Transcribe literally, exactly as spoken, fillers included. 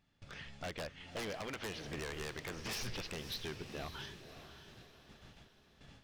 Okay, anyway, I'm gonna finish this video here because this is just getting stupid now.